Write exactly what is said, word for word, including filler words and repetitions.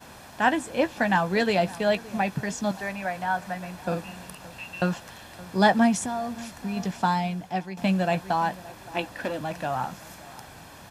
that is it for now, really. I feel like my personal journey right now is my main focus of let myself redefine everything that I thought I couldn't let go of.